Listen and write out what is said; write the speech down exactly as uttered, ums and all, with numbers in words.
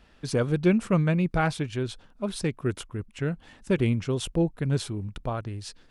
It is evident from many passages of sacred scripture that angels spoke in assumed bodies.